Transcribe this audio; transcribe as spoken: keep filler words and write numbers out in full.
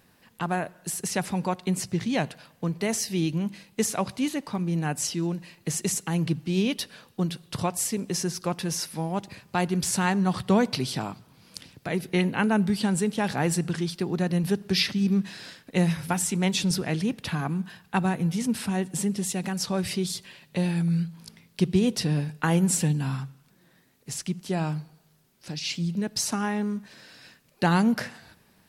Aber es ist ja von Gott inspiriert und deswegen ist auch diese Kombination, es ist ein Gebet und trotzdem ist es Gottes Wort bei dem Psalm noch deutlicher. Bei, in anderen Büchern sind ja Reiseberichte oder dann wird beschrieben, äh, was die Menschen so erlebt haben. Aber in diesem Fall sind es ja ganz häufig ähm, Gebete Einzelner. Es gibt ja verschiedene Psalmen, Dank,